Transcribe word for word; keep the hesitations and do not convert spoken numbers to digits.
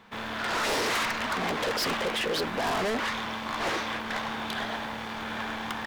And take some pictures about it.